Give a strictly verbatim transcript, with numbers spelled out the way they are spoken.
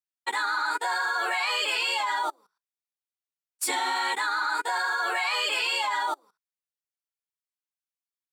on the radio. Turn on the radio.